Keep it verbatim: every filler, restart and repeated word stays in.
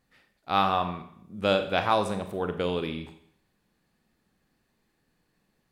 um, the the housing affordability